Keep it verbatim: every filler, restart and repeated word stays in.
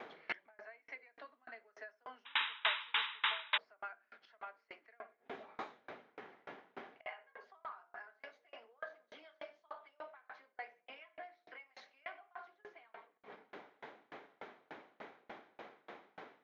Mas aí seria toda uma negociação junto com os partidos que formam o chamado Centrão? É, não só. A gente tem, hoje em dia, a gente só tem o partido da esquerda, extrema esquerda, o partido de centro.